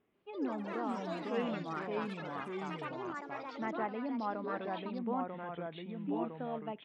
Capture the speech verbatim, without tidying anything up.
این نمره خیلی موفق شد. مجله مارو مجله مارو مجله این سال و